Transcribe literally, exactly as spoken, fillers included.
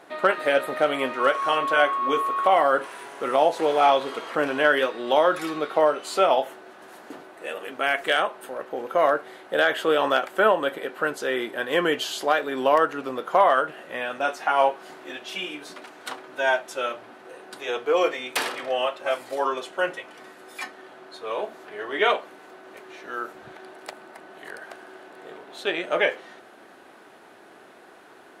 print head from coming in direct contact with the card, but it also allows it to print an area larger than the card itself. Okay, let me back out before I pull the card. It actually, on that film, it, it prints a an image slightly larger than the card, and that's how it achieves that uh, the ability you want to have borderless printing. So here we go. Make sure you're able to see. Okay.